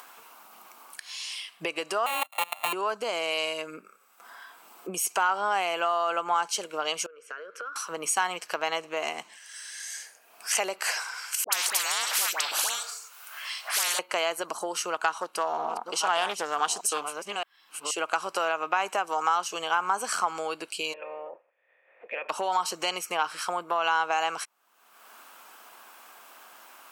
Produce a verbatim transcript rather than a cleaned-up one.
בגדול, היו עוד אה, מספר אה, לא, לא מועט של גברים שהוא ניסה לרצוח, וניסה אני מתכוונת בחלק חלק היה איזה בחור שהוא לקח אותו, יש רעיון שזה ממש עצוב, שהוא לקח אותו אליו הביתה והוא אמר שהוא נראה מה זה חמוד, כאילו, הבחור אמר שדניס נראה הכי חמוד בעולם והיה להם הכי